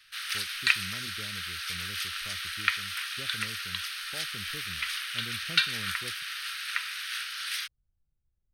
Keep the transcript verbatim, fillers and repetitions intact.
court seeking money damages for malicious prosecution, defamation, false imprisonment, and intentional infliction.